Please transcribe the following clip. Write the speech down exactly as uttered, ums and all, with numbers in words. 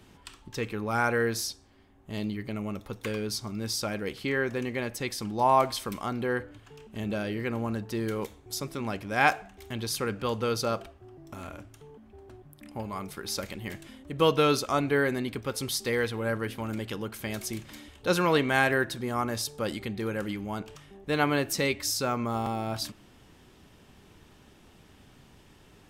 You take your ladders, and you're going to want to put those on this side right here. Then you're going to take some logs from under, and uh, you're going to want to do something like that, and just sort of build those up. Uh, hold on for a second here. You build those under, and then you can put some stairs or whatever if you want to make it look fancy. Doesn't really matter, to be honest, but you can do whatever you want. Then I'm going to take some... Uh, some